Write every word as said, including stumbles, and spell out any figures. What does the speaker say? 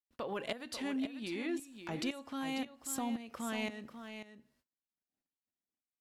But whatever term but whatever you, use, term you use, ideal client, ideal client soulmate client, client,